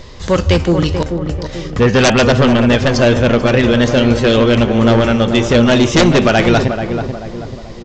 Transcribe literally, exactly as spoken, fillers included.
Transporte público. Desde la plataforma en defensa del ferrocarril ven este anuncio del gobierno como una buena noticia, un aliciente para que la gente